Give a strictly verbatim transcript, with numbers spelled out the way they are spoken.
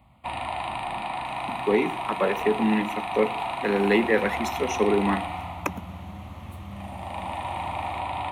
Wade apareció como un infractor de la Ley de Registro Sobrehumano.